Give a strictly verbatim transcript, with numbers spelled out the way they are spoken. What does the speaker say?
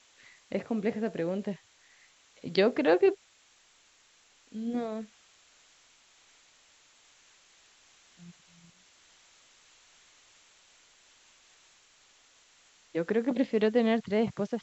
Es compleja esta pregunta. Yo creo que no. Yo creo que prefiero tener tres esposas.